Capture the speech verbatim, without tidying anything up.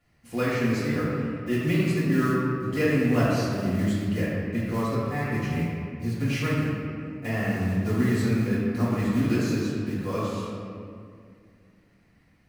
Inflation is here. It means that you're getting less than you used to get because the packaging has been shrinking. And the reason that companies do this is because